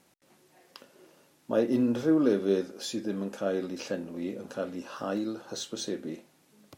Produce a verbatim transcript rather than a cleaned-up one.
Mae unrhyw lefydd sydd ddim yn cael eu llenwi yn cael eu hail-hysbysebu.